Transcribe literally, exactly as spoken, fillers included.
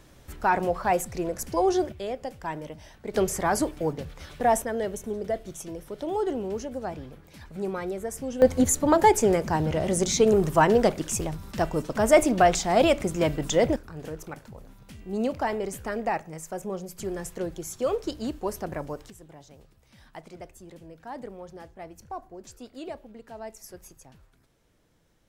В Karmo High Screen Explosion это камеры, притом сразу обе. Про основной восьмимегапиксельный фотомодуль мы уже говорили. Внимание заслуживает и вспомогательная камера разрешением два мегапикселя. Такой показатель – большая редкость для бюджетных Android-смартфонов. Меню камеры стандартное, с возможностью настройки съемки и постобработки изображений. Отредактированный кадр можно отправить по почте или опубликовать в соцсетях.